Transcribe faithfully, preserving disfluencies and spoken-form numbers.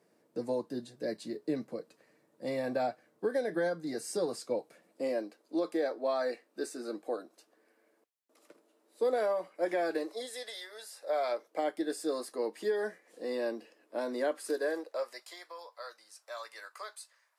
the voltage that you input. And uh, we're going to grab the oscilloscope and look at why this is important. So now I got an easy to use uh, pocket oscilloscope here, and on the opposite end of the cable are these alligator clips.